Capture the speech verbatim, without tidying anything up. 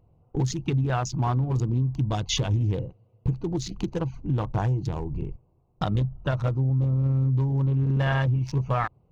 उसी के लिए आसमानों और जमीन की बादशाही है, फिर तुम उसी की तरफ लौटाए जाओगे। अमित्तखज़ू मिन दूनिल्लाहि शुफ़ा,